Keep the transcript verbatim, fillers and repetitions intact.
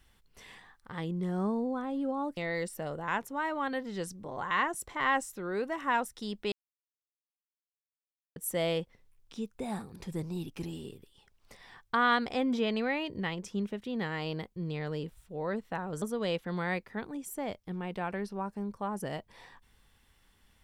I know why you all care, so that's why I wanted to just blast past through the housekeeping. Let's say, get down to the nitty-gritty. Um, in January nineteen fifty-nine, nearly four thousand miles away from where I currently sit in my daughter's walk-in closet,